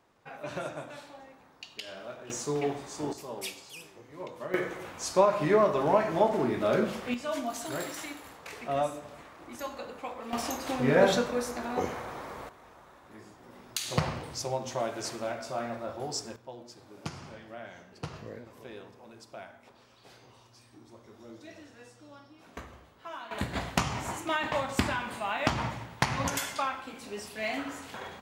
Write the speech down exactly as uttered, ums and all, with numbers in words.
Yeah, that is sore, sore souls. You are very... Sparky, you are the right model, you know. He's all muscle, right. You see. Um, he's all got the proper muscle tone yeah. They're supposed to have. Someone, someone tried this without tying on their horse and it bolted with it going round right. the field on its back. It was like a road. Where does this go on here? Hi, this is my horse Samfire. I'm going to Sparky to his friends.